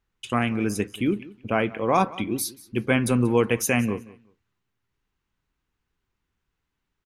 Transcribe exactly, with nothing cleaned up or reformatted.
triangle is acute, right, or obtuse depends on the vertex angle.